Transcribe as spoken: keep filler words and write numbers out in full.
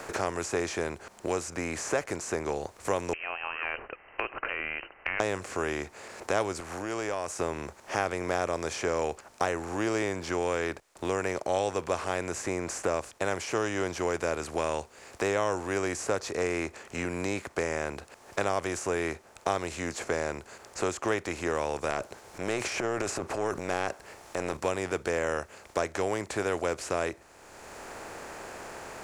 The Conversation was the second single from the I Am Free. That was really awesome having Matt on the show. I really enjoyed learning all the behind-the-scenes stuff, and I'm sure you enjoyed that as well. They are really such a unique band, and obviously, I'm a huge fan, so it's great to hear all of that. Make sure to support Matt and the Bunny the Bear by going to their website,